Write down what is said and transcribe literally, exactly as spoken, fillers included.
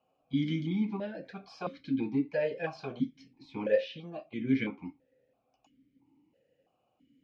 Il y livre toutes sortes de détails insolites sur la Chine et le Japon.